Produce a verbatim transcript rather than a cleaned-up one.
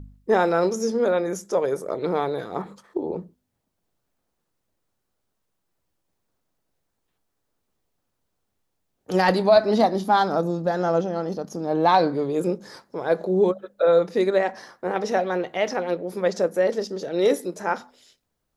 Ja, dann muss ich mir dann die Storys anhören, ja. Puh. Ja, die wollten mich halt nicht fahren, also wären da wahrscheinlich auch nicht dazu in der Lage gewesen, vom Alkoholpegel her. Und dann habe ich halt meine Eltern angerufen, weil ich tatsächlich mich am nächsten Tag